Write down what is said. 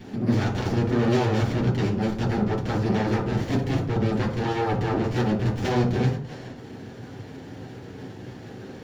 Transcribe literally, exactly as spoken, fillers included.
Esatto, per esempio io ho lasciato che è stato importante dalla perspectiva di la traduzione presente